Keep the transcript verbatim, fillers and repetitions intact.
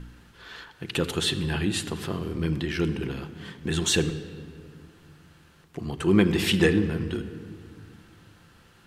avec quatre séminaristes, enfin même des jeunes de la maison S E M, pour m'entourer, même des fidèles, même de